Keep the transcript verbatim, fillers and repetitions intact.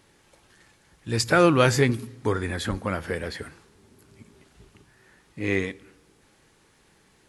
El Estado lo hace en coordinación con la Federación. Eh,